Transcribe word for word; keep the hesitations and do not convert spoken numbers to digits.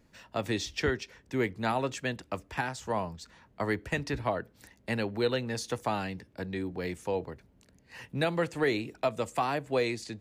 of his church through acknowledgement of past wrongs, a repentant heart, and a willingness to find a new way forward. Number three of the five ways to